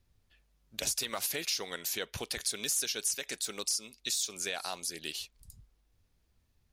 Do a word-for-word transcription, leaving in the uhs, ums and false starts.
Das Thema Fälschungen für protektionistische Zwecke zu nutzen, ist schon sehr armselig.